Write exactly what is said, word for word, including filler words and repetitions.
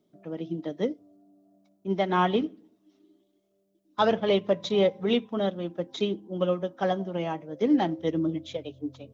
வருகின்றது. இந்த நாளில் அவர்களை பற்றிய விழிப்புணர்வை பற்றி உங்களோடு கலந்துரையாடுவதில் நான் பெருமகிழ்ச்சி அடைகின்றேன்.